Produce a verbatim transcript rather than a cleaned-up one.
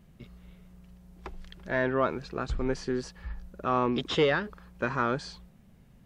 And right, this last one, this is um, IKEA, the house.